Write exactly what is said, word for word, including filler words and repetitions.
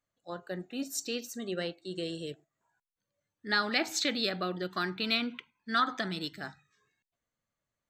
और countries states में divide की गई है। Now let's study about the continent north America.